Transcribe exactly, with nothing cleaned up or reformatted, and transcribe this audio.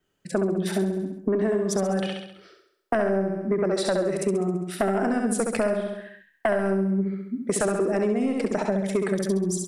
يهتموا بالفن من هن صغار ببلش هذا الاهتمام. فأنا بتذكر بسبب الأنمي كنت أحضر كثير كرتونز